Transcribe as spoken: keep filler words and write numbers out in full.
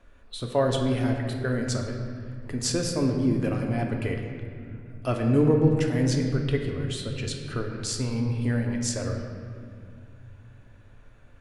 so far as we have experience of it, consists on the view that I am advocating, of innumerable transient particulars such as current seeing, hearing, et cetera.